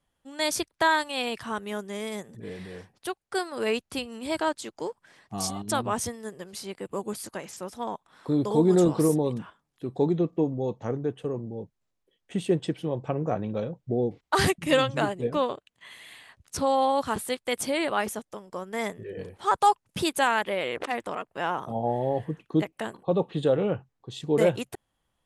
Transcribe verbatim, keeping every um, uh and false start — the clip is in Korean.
동네 식당에 가면은 네네. 조금 웨이팅 해가지고 진짜 아, 맛있는 음식을 먹을 수가 있어서 그, 너무 거기는 그러면, 좋았습니다. 저, 거기도 또 뭐, 다른 데처럼 뭐, 피시앤칩스만 파는 거 아닌가요? 뭐, 아, 다른 그런 거 음식이 있어요? 아니고 저 갔을 때 제일 맛있었던 거는 예. 화덕 피자를 팔더라고요. 어, 그, 그 약간 화덕 피자를 그 네, 시골에?